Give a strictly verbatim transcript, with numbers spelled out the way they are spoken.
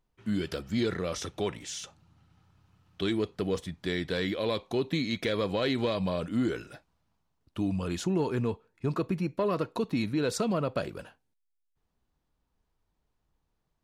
Yötä vieraassa kodissa. Toivottavasti teitä ei ala koti-ikävä vaivaamaan yöllä, tuumaili Suloeno, jonka piti palata kotiin vielä samana päivänä.